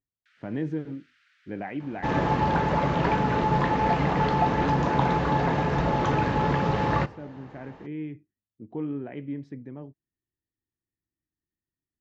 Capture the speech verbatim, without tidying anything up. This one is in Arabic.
فنزل للعيب لعيبه مش عارف ايه، وكل لعيب يمسك دماغه.